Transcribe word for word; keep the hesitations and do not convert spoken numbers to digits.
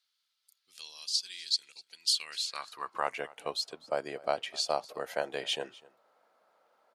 Velocity is an open-source software project hosted by the Apache Software Foundation.